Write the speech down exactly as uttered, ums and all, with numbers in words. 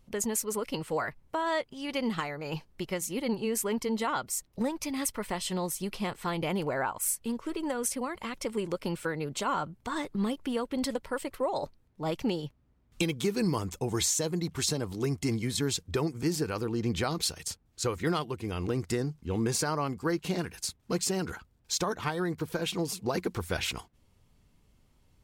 business was looking for. But you didn't hire me because you didn't use LinkedIn Jobs. LinkedIn has professionals you can't find anywhere else, including those who aren't actively looking for a new job, but might be open to the perfect role, like me. In a given month, over seventy percent of LinkedIn users don't visit other leading job sites. So if you're not looking on LinkedIn, you'll miss out on great candidates like Sandra. Start hiring professionals like a professional.